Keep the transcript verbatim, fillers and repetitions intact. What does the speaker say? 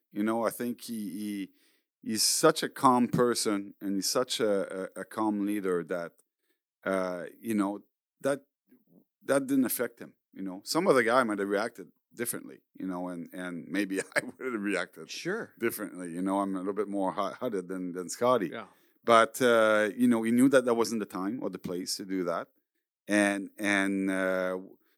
You know, I think he, he he's such a calm person, and he's such a, a, a calm leader that, uh, you know, that that didn't affect him. You know, some other guy might have reacted differently, you know, and, and maybe I would have reacted sure differently. You know, I'm a little bit more hot-headed than, than Scotty. Yeah. But, uh, you know, he knew that that wasn't the time or the place to do that. And, and uh,